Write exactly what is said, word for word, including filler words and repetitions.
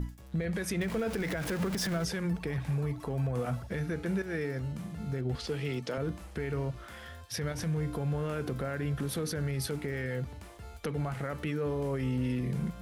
Me empeciné con la Telecaster porque se me hace que es muy cómoda. Es, depende de, de gustos y tal, pero se me hace muy cómoda de tocar. Incluso se me hizo que toco más rápido y